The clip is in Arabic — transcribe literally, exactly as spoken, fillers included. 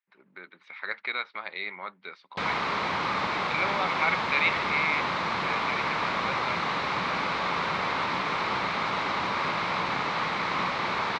ب بس حاجات كده اسمها إيه، مواد ثقافية، اللي هو مش عارف تاريخ إيه، تاريخ المؤسسة.